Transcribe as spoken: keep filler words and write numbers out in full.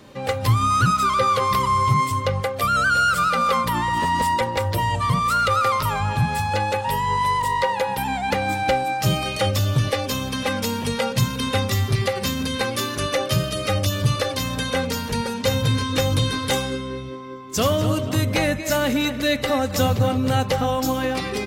চৌদিকে চাহি দেখ জগন্নাথময়